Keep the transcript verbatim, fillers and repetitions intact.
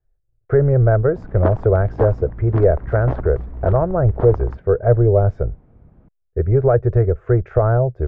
Premium members can also access a P D F transcript and online quizzes for every lesson. If you'd like to take a free trial to